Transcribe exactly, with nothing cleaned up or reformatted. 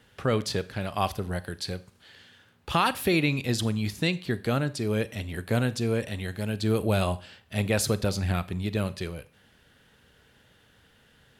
pro tip, kind of off the record tip. Pod fading is when you think you're going to do it and you're going to do it and you're going to do it well. And guess what doesn't happen? You don't do it.